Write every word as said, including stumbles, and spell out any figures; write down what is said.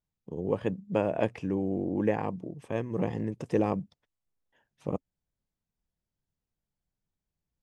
واخد بقى أكل ولعب وفاهم رايح إن أنت تلعب. ف